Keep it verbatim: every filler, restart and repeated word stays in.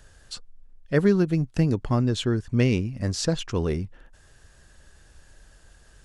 Every living thing upon this earth may, ancestrally,